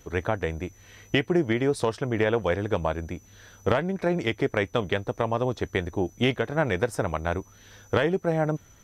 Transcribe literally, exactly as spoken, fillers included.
Record అయింది. ఇప్పుడు ఈ వీడియో సోషల్ మీడియాలో వైరల్గా మారింది. రన్నింగ్ ట్రైన్ ఎక్కే ప్రయత్నం ఎంత ప్రమాదమో చెప్పేందుకు ఈ ఘటన నిదర్శనమన్నారు. రైలు ప్రయాణం